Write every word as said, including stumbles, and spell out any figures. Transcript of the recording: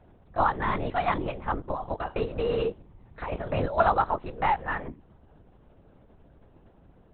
ก่อนหน้านี้ก็ยังเห็นทำตัวปกติดีใครจะไม่รู้หรอกว่าเขาคิดแบบนั้น